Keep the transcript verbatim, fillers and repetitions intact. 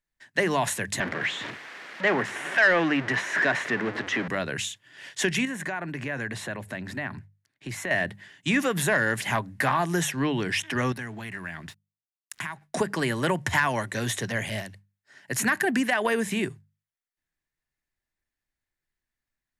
They lost their tempers. They were thoroughly disgusted with the two brothers. So Jesus got them together to settle things down. He said, "You've observed how godless rulers throw their weight around, how quickly a little power goes to their head. It's not going to be that way with you.